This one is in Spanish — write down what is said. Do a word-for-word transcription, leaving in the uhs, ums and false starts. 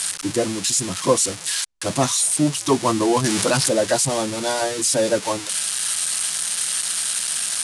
explicar muchísimas cosas. Capaz justo cuando vos entraste a la casa abandonada, esa era cuando